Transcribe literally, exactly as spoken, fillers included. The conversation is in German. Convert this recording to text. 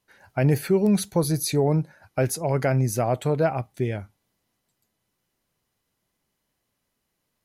Eine Führungsposition als Organisator der Abwehr.